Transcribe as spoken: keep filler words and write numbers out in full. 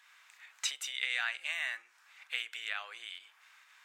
T T A I N A B L E